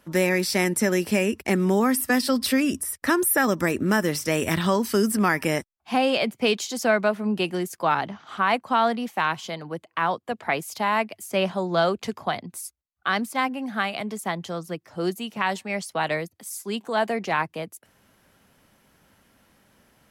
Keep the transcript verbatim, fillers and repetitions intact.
berry chantilly cake, and more special treats. Come celebrate Mother's Day at Whole Foods Market. Hey, it's Paige DeSorbo from Giggly Squad. High quality fashion without the price tag. Say hello to Quince. I'm snagging high-end essentials like cozy cashmere sweaters, sleek leather jackets.